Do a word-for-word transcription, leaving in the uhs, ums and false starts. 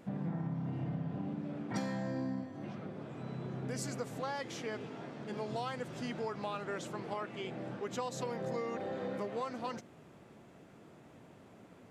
This is the flagship in the line of keyboard monitors from Harkey, which also include the one hundred